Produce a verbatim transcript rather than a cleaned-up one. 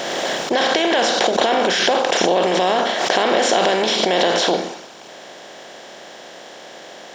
Nachdem das Programm gestoppt worden war, kam es aber nicht mehr dazu.